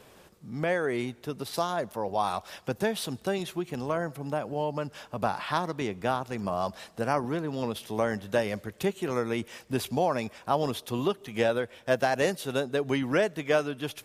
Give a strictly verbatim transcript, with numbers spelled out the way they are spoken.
Mary to the side for a while. But there's some things we can learn from that woman about how to be a godly mom that I really want us to learn today. And particularly this morning, I want us to look together at that incident that we read together just a